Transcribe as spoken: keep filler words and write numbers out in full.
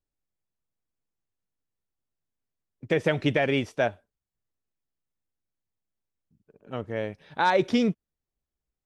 Te sei un chitarrista. Ok. Ah, i King